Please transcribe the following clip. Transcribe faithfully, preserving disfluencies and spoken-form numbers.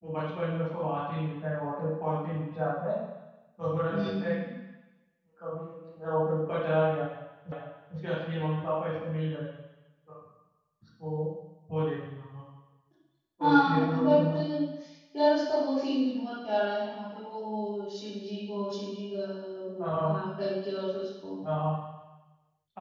वो बचपन में उसको वहां से ही मिलता है, वाटरफॉल के नीचे आता है। क्रोकोडाइल कहता है हम्म। कि कभी मेरा ऊपर ऊपर चला गया, उसके असली मम्मी पापा इसको मिल गए तो उसको वो दे दूंगा मैं। तो इसलिए हाँ तो बट मतलब यार उसका वो सीन भी बहुत प्यारा है जहाँ पे वो शिव जी को शिव जी का हाँ हाँ घाम फेंक के और फिर उसको हाँ हाँ